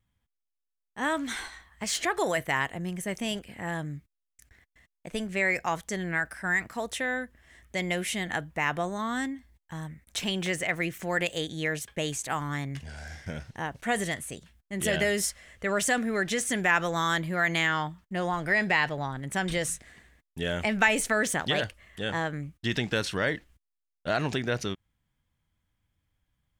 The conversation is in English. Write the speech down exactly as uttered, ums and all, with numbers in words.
Um, I struggle with that. I mean, because I think um, I think very often in our current culture, the notion of Babylon um, changes every four to eight years based on uh, presidency. And so yeah. those there were some who were just in Babylon who are now no longer in Babylon, and some just yeah, and vice versa. Yeah. Like, yeah. Um, do you think that's right? I don't think that's a